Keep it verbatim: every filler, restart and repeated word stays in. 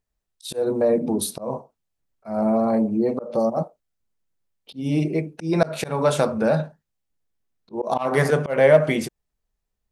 चल मैं एक पूछता हूँ। आ, ये बता कि एक तीन अक्षरों का शब्द है। तो आगे से पढ़ेगा पीछे।